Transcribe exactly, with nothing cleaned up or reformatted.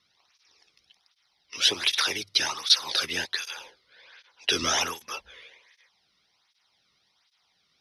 Nous sommes allés très vite car nous savons très bien que demain à l'aube,